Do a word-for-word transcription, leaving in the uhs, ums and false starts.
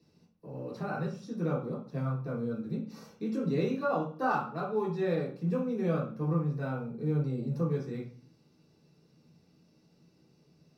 어, 잘 안 해주시더라고요. 자유한국당 의원들이. 이게 좀 예의가 없다라고 이제 김종민 의원, 더불어민주당 의원이 인터뷰에서 얘기